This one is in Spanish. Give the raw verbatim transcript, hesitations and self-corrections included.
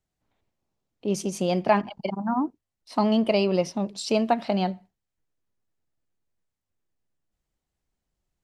Y sí, sí, entran en verano, son increíbles, son, sientan genial.